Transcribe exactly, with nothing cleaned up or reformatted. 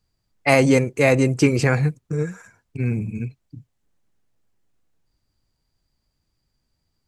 แอร์เย็นแอร์เย็นจริงใช่ไหมอืม